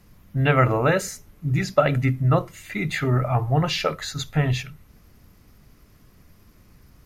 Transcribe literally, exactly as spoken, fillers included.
Nevertheless, this bike did not feature a monoshock suspension.